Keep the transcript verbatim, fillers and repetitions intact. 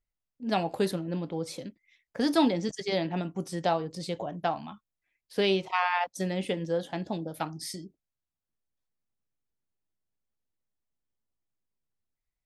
让我亏损了那么多钱。可是重点是这些人他们不知道有这些管道嘛，所以他只能选择传统的方式。